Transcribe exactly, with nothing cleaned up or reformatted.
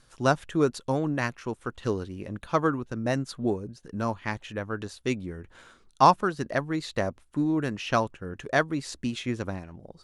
Left to its own natural fertility and covered with immense woods that no hatchet ever disfigured, offers at every step food and shelter to every species of animals.